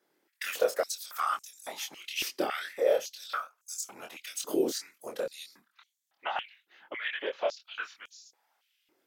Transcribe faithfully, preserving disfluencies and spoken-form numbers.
Das ganze Verfahren sind eigentlich nur die Stahlhersteller, also nur die ganz großen Unternehmen. Nein, am Ende wird fast alles mit